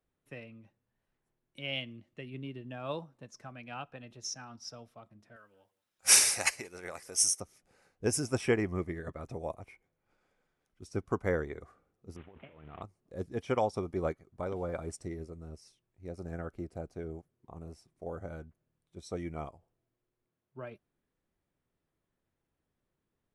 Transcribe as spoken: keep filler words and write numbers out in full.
thing in that you need to know that's coming up, and it just sounds so fucking terrible. You're like, this is the this is the shitty movie you're about to watch. Just to prepare you. This is what's going on. It, it should also be like, by the way, Ice-T is in this. He has an anarchy tattoo on his forehead, just so you know. Right.